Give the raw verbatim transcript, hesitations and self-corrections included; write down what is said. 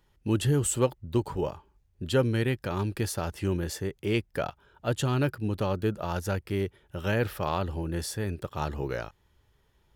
مجھے اس وقت دکھ ہوا جب میرے کام کے ساتھیوں میں سے ایک کا اچانک متعدد اعضاء کے غیر فعال ہونے سے انتقال ہو گیا۔